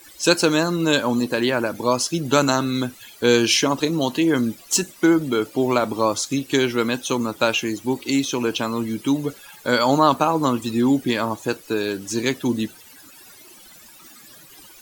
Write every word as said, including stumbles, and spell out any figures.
Cette semaine, on est allé à la brasserie Donham. Euh, je suis en train de monter une petite pub pour la brasserie que je vais mettre sur notre page Facebook et sur le channel YouTube. Euh, on en parle dans la vidéo, puis en fait, euh, direct au début.